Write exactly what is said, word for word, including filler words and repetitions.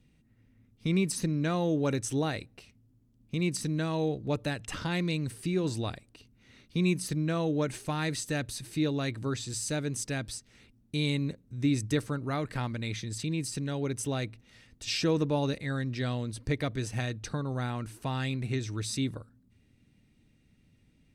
He needs to know what it's like. He needs to know what that timing feels like. He needs to know what five steps feel like versus seven steps in these different route combinations. He needs to know what it's like to show the ball to Aaron Jones, pick up his head, turn around, find his receiver.